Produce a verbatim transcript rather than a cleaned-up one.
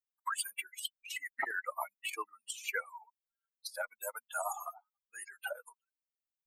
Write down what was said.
presenters, she appeared on children's show Stabba Dabba Da, later titled